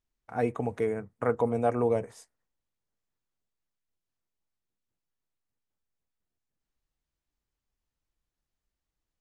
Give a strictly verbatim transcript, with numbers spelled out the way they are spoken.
ahí como que recomendar lugares.